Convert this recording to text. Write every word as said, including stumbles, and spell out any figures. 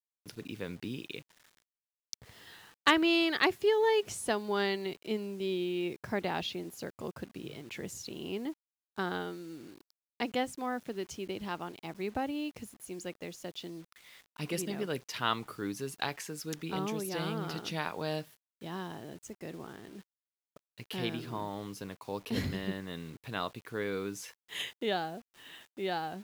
would even be. I mean, I feel like someone in the Kardashian circle could be interesting. Um, I guess more for the tea they'd have on everybody, because it seems like there's such an... I guess maybe know. like Tom Cruise's exes would be oh, interesting yeah. to chat with. Yeah, that's a good one. Like Katie um, Holmes and Nicole Kidman and Penelope Cruz. Yeah, yeah.